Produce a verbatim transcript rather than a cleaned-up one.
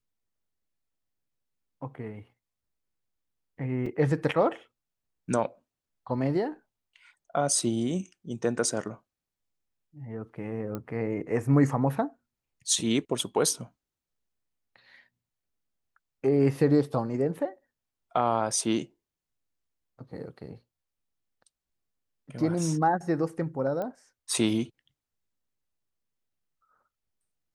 Ok. Eh, ¿es de terror? No. ¿Comedia? Ah, sí, intenta hacerlo. Eh, ok, ok. ¿Es muy famosa? Sí, por supuesto. ¿Es serie estadounidense? Ah, sí. Ok, ok. ¿Qué ¿Tiene más? más de dos temporadas? Sí.